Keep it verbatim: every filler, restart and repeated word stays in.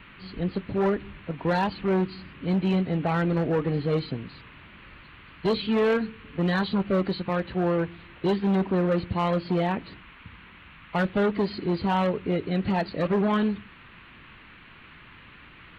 in support of grassroots Indian environmental organizations. This year, the national focus of our tour is the Nuclear Waste Policy Act. Our focus is how it impacts everyone